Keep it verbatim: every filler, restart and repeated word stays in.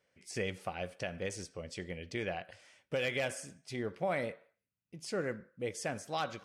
save five, ten basis points, you're going to do that. But I guess to your point, it sort of makes sense logically.